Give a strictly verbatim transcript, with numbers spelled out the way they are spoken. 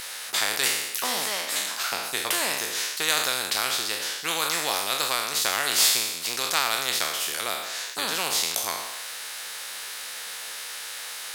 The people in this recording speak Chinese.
排队。哦，对，要排队，就要等很长时间。如果你晚了的话，你小孩已经已经都大了，念小学了，有这种情况。